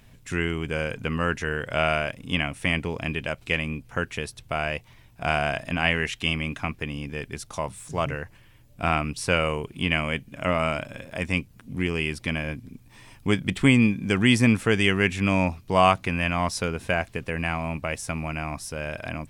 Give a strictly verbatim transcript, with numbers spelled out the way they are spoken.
drew the the merger, uh, you know, FanDuel ended up getting purchased by uh, an Irish gaming company that is called Flutter. Um, so you know, it uh, I think really is going to, with between the reason for the original block and then also the fact that they're now owned by someone else, uh, I don't